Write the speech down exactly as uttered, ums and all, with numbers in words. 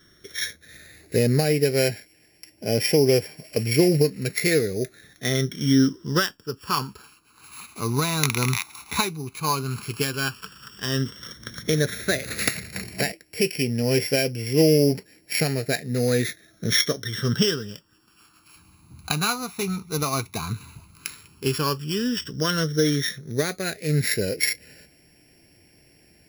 They're made of a, a sort of absorbent material, and you wrap the pump around them, cable tie them together, and in effect that ticking noise, they absorb some of that noise and stop you from hearing it. Another thing that I've done is I've used one of these rubber inserts